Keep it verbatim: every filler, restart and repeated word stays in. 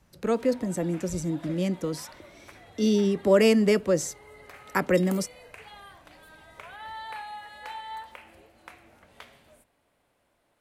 propios pensamientos y sentimientos, y por ende, pues, aprendemos